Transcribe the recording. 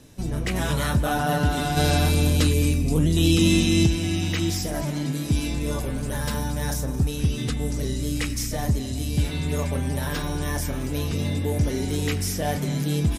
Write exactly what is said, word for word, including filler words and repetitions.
Pinabalik muli sa dilim, ayoko na nga sa main. Bumalik sa dilim, ayoko na nga sa main. Bumalik sa dilim.